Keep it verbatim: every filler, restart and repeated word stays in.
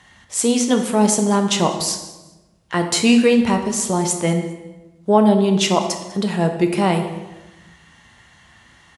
Season and fry some lamb chops. Add two green peppers sliced thin, one onion chopped and a herb bouquet.